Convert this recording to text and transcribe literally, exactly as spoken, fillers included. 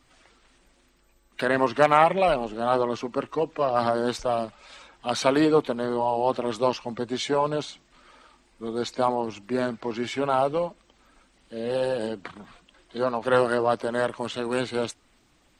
queremos ganarla, hemos ganado la Supercopa, esta ha salido, tenemos otras dos competiciones donde estamos bien posicionados. Eh, yo no creo que va a tener consecuencias